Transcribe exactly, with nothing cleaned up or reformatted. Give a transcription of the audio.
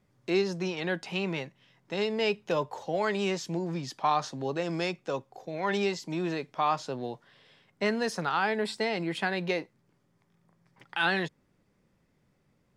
is the entertainment. They make the corniest movies possible. They make the corniest music possible. And listen, I understand you're trying to get... I understand.